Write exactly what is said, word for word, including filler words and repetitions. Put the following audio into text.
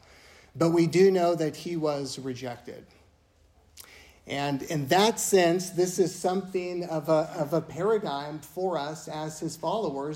But we do know that he was rejected. And in that sense, this is something of a, of a paradigm for us as his followers,